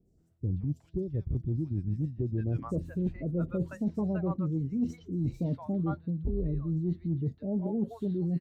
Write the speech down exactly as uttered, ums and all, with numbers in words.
Quel bouquet va proposer des visites de demain? Ça fait à peu près cinq cent cinquante qui existent, ils sont en train de tomber à des études. En gros, ce sont des